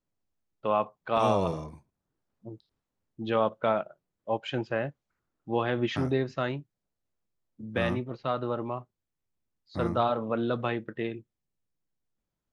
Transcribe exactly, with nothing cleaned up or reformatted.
तो आपका ओ। जो आपका ऑप्शंस है वो है हाँ। विष्णुदेव साईं, हाँ। बेनी प्रसाद वर्मा, हाँ। सरदार वल्लभ भाई पटेल,